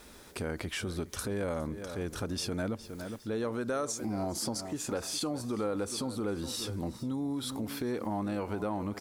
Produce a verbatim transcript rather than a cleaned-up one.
quelque chose de très, euh, très traditionnel. L'Ayurveda, en sanskrit, c'est la science de la, la science de la vie. Donc nous, ce qu'on fait en Ayurveda, en